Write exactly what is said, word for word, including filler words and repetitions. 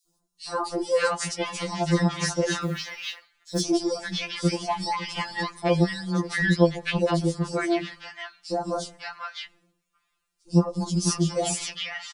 How can the altitude of the conversation? This is what the king is on the camera. I will not turn on the people before you. So much damage. What would you suggest?